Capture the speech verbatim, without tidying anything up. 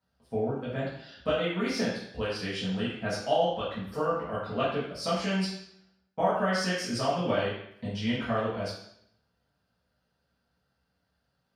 forward event, but a recent PlayStation leak has all but confirmed our collective assumptions. Far Cry six is on the way, and Giancarlo Esposito